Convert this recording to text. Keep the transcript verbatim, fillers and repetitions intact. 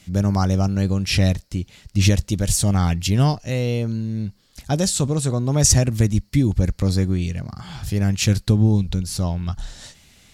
bene o male vanno ai concerti di certi personaggi, no? E mh, adesso però secondo me serve di più per proseguire, ma fino a un certo punto insomma.